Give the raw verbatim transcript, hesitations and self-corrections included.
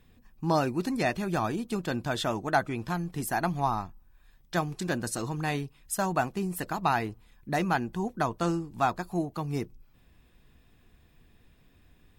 Mời quý thính giả theo dõi chương trình thời sự của Đài Truyền thanh thị xã Đông Hòa. Trong chương trình thời sự hôm nay, sau bản tin sẽ có bài đẩy mạnh thu hút đầu tư vào các khu công nghiệp.